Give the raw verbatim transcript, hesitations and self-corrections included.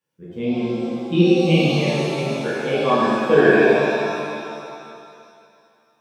The king, he came in for Aegon the third.